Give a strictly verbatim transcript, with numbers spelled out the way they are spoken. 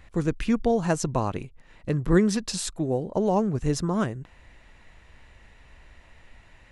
for the pupil has a body and brings it to school along with his mind.